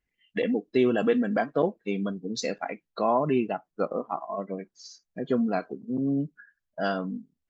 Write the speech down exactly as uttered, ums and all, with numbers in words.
để mục tiêu là bên mình bán tốt thì mình cũng sẽ phải có đi gặp gỡ họ rồi, nói chung là cũng ờ,